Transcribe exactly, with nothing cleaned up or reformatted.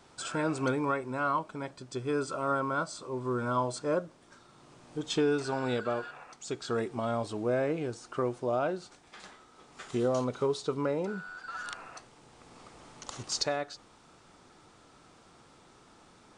It's transmitting right now, connected to his R M S over in Owl's Head, which is only about six or eight miles away as the crow flies, here on the coast of Maine. It's taxed